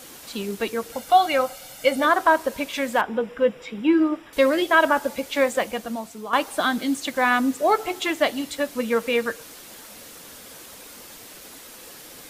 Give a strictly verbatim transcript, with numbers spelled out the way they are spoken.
to you, but your portfolio is not about the pictures that look good to you. They're really not about the pictures that get the most likes on Instagram or pictures that you took with your favorite